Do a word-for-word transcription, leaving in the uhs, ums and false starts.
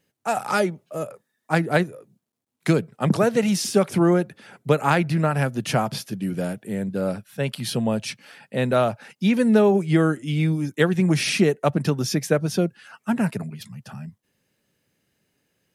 Uh, I, uh, I, I, good. I'm glad that he stuck through it, but I do not have the chops to do that. And uh, thank you so much. And uh, even though you're you, everything was shit up until the sixth episode, I'm not going to waste my time.